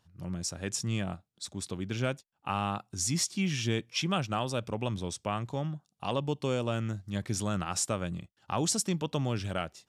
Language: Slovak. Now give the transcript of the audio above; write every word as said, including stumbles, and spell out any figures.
normálne sa hecni a skús to vydržať a zistíš, že či máš naozaj problém so spánkom, alebo to je len nejaké zlé nastavenie. A už sa s tým potom môžeš hrať.